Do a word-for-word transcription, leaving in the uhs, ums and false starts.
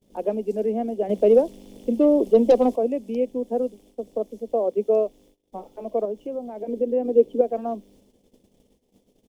आगामी दिन में आम जापर किंतु जमी आप कहले बीए टू ठार प्रतिशत अधिक संख्याक रही आगामी दिन में आम देखा कारण